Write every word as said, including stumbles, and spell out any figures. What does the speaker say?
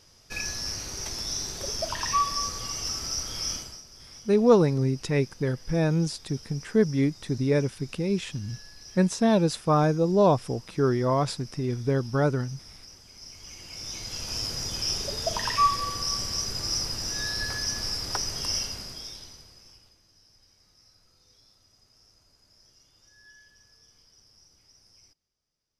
They willingly take their pens to contribute to the edification and satisfy the lawful curiosity of their brethren.